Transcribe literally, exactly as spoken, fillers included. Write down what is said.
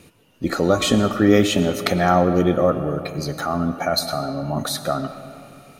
The collection or creation of canal-related artwork is a common pastime amongst Ghana.